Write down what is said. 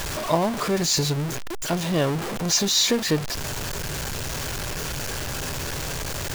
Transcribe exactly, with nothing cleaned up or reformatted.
All criticism of him was restricted